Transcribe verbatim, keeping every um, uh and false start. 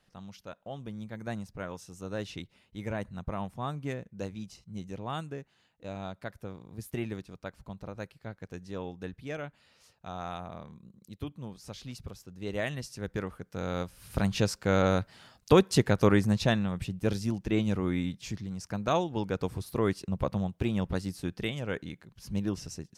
потому что он бы никогда не справился с задачей играть на правом фланге, давить Нидерланды, как-то выстреливать вот так в контратаке, как это делал Дель Пьеро. И тут, ну, сошлись просто две реальности. Во-первых, это Франческо Тотти, который изначально вообще дерзил тренеру и чуть ли не скандал был готов устроить, но потом он принял позицию тренера и смирился с,